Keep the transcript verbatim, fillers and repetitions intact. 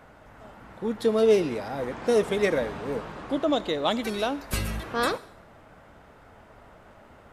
கூச்சமாவே இல்லையா? எத்தனை ஃபெயிலியர் ஆகுது? கூட்டமா இருக்கே, வாங்கிட்டீங்களா? ஆ